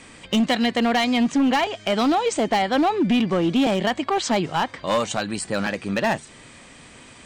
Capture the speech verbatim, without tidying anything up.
Interneten orain entzungai, edonoiz eta edonon Bilbo Hiria Irratiko saioak. Os albiste onarekin beraz.